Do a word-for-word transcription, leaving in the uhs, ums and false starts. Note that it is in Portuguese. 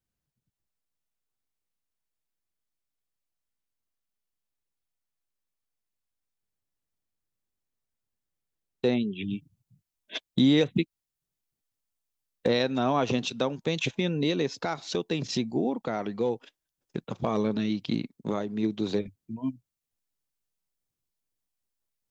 Entendi. E esse, é, não, a gente dá um pente fino nele. Esse carro seu tem seguro, cara? Igual você tá falando aí que vai mil e duzentos quilômetros.